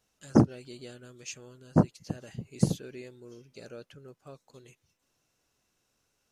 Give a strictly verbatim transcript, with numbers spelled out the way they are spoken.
از رگ گردن به شما نزدیک تره. هیستوری مرورگراتونو پاک کنین